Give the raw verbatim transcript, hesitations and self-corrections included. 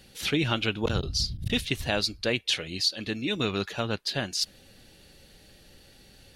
three hundred wells, fifty thousand date trees and innumerable colored tents.